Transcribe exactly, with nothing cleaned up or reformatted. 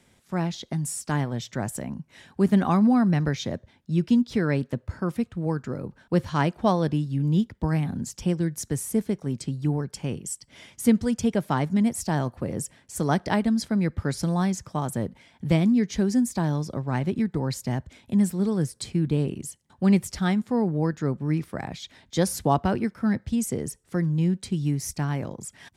fresh and stylish dressing. With an Armoire membership, you can curate the perfect wardrobe with high-quality, unique brands tailored specifically to your taste. Simply take a five-minute style quiz, select items from your personalized closet, then your chosen styles arrive at your doorstep in as little as two days. When it's time for a wardrobe refresh, just swap out your current pieces for new-to-you styles.